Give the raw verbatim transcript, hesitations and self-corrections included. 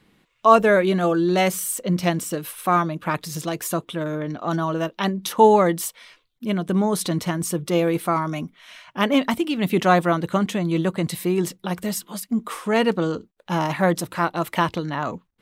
other, you know, less intensive farming practices like suckler and, and all of that, and towards, you know, the most intensive dairy farming. And I think even if you drive around the country and you look into fields, like there's incredible uh, herds of ca- of cattle now